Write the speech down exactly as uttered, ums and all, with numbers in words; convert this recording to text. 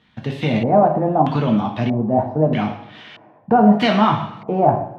etter ferie og etter en lang koronaperiode, så det er bra. Dagens tema er